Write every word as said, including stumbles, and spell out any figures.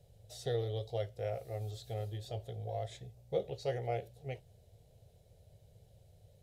necessarily look like that. I'm just going to do something washy. Well, looks like it might make